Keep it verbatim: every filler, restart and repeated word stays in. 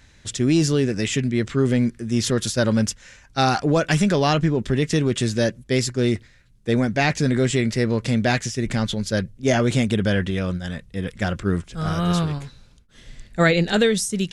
too easily, that they shouldn't be approving these sorts of settlements. Uh, what I think a lot of people predicted, which is that basically they went back to the negotiating table, came back to city council and said, yeah, we can't get a better deal, and then it, it got approved uh, oh. this week. All right, in other city